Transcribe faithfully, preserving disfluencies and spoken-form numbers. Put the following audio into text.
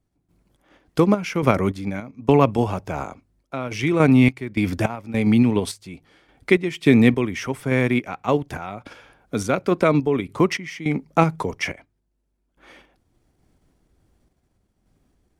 Tomášova rodina bola bohatá a žila niekedy v dávnej minulosti, keď ešte neboli šoféry a autá, za to tam boli kočiši a koče.